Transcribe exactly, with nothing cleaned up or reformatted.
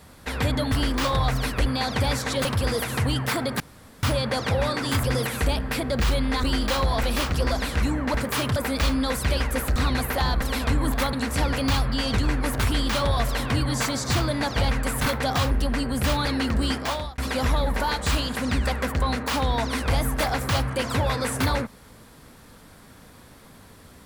They don't get lost, think now that's just ridiculous. We could've cleared up all these killers. That could've been a beat off vehicular. You were particular, wasn't in no state to homicide. You was bugging, you telling out, yeah, you was peed off. We was just chilling up at the with the oak and we was on me, we off. Your whole vibe changed when you got the phone call. That's the effect they call a snow.